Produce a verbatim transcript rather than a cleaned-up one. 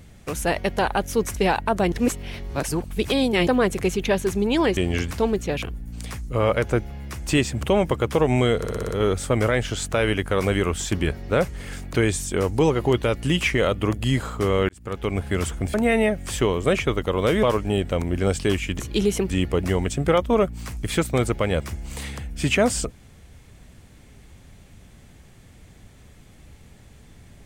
Это отсутствие абонентности. Симптоматика сейчас изменилась, симптомы те же. Это те симптомы, по которым мы с вами раньше ставили коронавирус себе, да? То есть было какое-то отличие от других респираторных вирусов инфекции. Все, значит, это коронавирус. Пару дней там или на следующий день, или сим... и подъема температуры, и все становится понятно. Сейчас